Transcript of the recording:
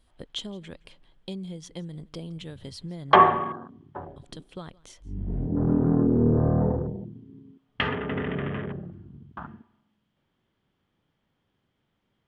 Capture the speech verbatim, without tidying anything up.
but Cheldric, in his imminent danger of his men, off to flight.